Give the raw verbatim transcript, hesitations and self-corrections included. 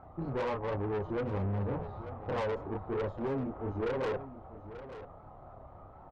de les revolucions remeses per a l'estructuració i difusió de la